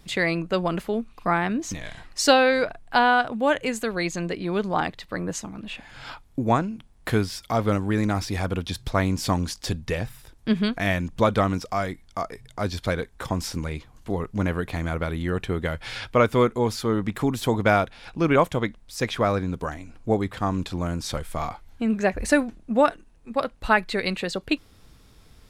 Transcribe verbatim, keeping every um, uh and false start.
featuring the wonderful Grimes. Yeah. So uh, what is the reason that you would like to bring this song on the show? One, because I've got a really nasty habit of just playing songs to death. Mm-hmm. And Blood Diamonds, I, I, I just played it constantly for whenever it came out about a year or two ago. But I thought also it would be cool to talk about a little bit off topic, sexuality in the brain, what we've come to learn so far. Exactly. So what what piqued your interest or piqued